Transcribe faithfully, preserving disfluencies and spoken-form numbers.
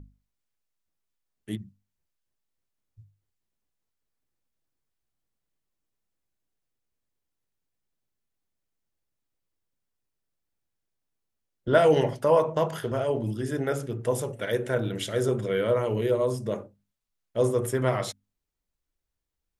أيوة. لا، ومحتوى الطبخ بقى، وبتغيظ الناس بالطاسة بتاعتها اللي مش عايزة تغيرها، وهي قاصدة قاصدة تسيبها عشان